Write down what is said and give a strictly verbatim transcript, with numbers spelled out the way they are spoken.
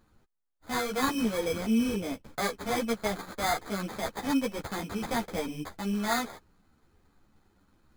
Carried annual in a unit. Oktoberfest starts on September the twenty-second and lasts